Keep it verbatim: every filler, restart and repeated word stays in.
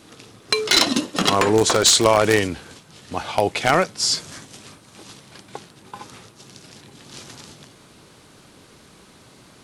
I will also slide in my whole carrots.